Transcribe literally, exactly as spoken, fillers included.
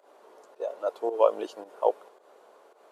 der naturräumlichen Haupt